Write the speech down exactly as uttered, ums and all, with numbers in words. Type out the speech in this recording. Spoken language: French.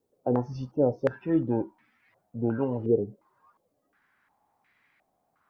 a nécessité un cercueil de de long environ.